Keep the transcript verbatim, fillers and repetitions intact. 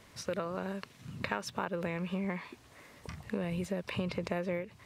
This little uh, cow spotted lamb here. Ooh, he's a painted desert.